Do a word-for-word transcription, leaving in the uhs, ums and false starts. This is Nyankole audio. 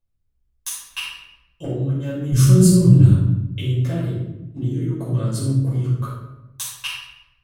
Omu nyamiishwa zoona, entare niyo y'okubanza omu kwiruka